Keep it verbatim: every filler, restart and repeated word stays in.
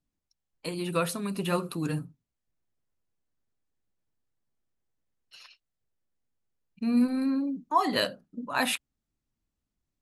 Eles gostam muito de altura. Hum, olha, acho